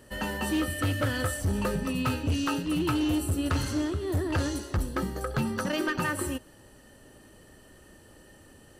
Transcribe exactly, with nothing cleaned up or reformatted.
Sisi Basiri Sirjaya. Terima kasih.